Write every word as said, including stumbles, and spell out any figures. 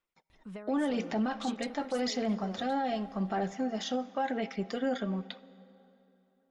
Una lista más completa puede ser encontrada en Comparación de software de escritorio remoto.